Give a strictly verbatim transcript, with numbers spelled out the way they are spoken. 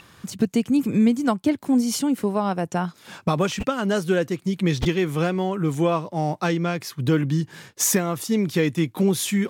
Un petit peu de technique. Mehdi, dans quelles conditions il faut voir Avatar ? Bah, moi, je ne suis pas un as de la technique, mais je dirais vraiment le voir en IMAX ou Dolby. C'est un film qui a été conçu